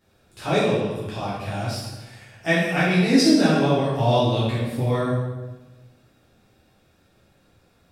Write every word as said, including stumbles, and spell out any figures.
title of the podcast. And I mean, isn't that what we're all looking for?